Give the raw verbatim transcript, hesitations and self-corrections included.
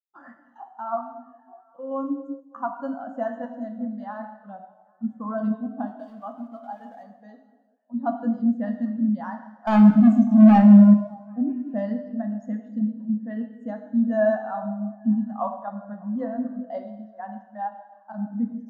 Ähm, und habe dann sehr, sehr schnell gemerkt, oder Controllerin, Buchhalterin, was uns noch alles einfällt, und habe dann eben sehr schnell gemerkt, ähm, wie sich in meinem Umfeld, in meinem selbstständigen Umfeld sehr viele ähm, in diesen Aufgaben verlieren und eigentlich gar nicht mehr ähm, wirklich